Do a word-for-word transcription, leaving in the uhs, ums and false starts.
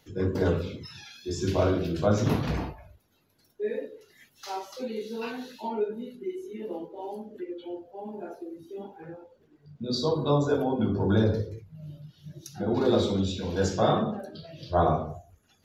Peut-être perdre. Je sais pas, je sais pas si. Parce que les gens ont le vif désir d'entendre et de comprendre la solution à leur problème. Nous sommes dans un monde de problèmes. Mais où est la solution, n'est-ce pas? Voilà.